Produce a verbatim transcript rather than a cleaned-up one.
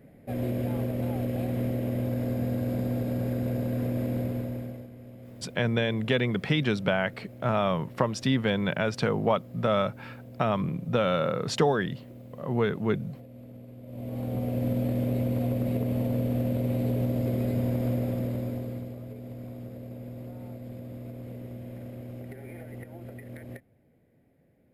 And then getting the pages back uh, from Stephen as to what the um, the story w- would.